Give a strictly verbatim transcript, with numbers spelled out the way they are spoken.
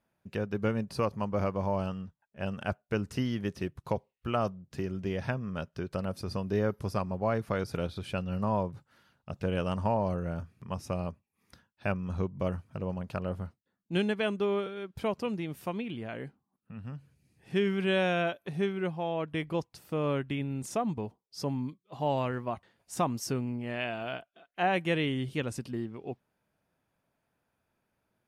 Det behöver inte så att man behöver ha en, en Apple T V typ kopplad till det hemmet, utan eftersom det är på samma wifi och sådär så känner den av att det redan har massa hemhubbar eller vad man kallar det för. Nu när vi ändå pratar om din familj här, mm-hmm. hur, hur har det gått för din sambo som har varit Samsung-ägare i hela sitt liv och